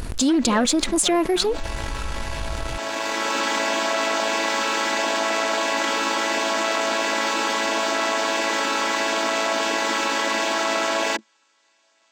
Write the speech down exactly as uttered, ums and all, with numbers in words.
Do you doubt it, Mister Egerton?